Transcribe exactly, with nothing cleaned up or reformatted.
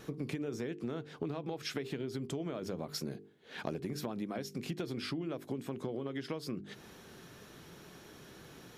Kinder seltener und haben oft schwächere Symptome als Erwachsene. Allerdings waren die meisten Kitas und Schulen aufgrund von Corona geschlossen.